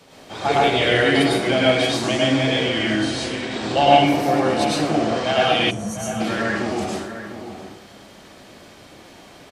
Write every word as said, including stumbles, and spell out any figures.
Hiking areas have been done this for many, many years, long before it was cool. Nowadays, it's very cool.